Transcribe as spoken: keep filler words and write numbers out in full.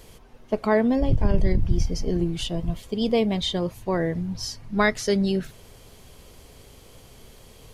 The Carmelite altarpiece's illusion of three-dimensional forms marks a new